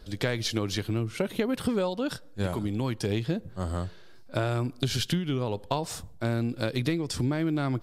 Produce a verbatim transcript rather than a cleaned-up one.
De kijkerssynode zeggen, nou, zeg, jij bent geweldig. Ja. Die kom je nooit tegen. Uh-huh. Um, dus we stuurden er al op af. En uh, ik denk wat voor mij met name